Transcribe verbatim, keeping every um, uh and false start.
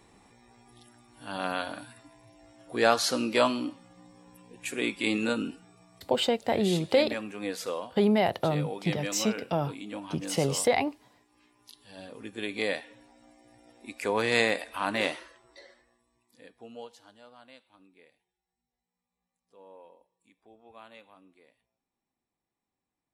구약 성경 출애굽기에 있는 projekter i U D, primært om didaktik og digitalisering. 우리들에게 이 교회 안에 부모 자녀 간의 관계, 또 이 부부 간의 관계,